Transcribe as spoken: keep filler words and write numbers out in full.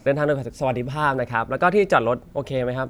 เดินทางโดยสวัสดิภาพนะครับแล้วก็ที่จอดรถโอเคไหมครับ